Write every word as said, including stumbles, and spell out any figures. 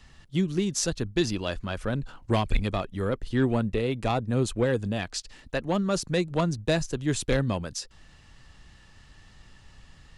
You lead such a busy life, my friend, romping about Europe, here one day, God knows where the next, that one must make one's best of your spare moments.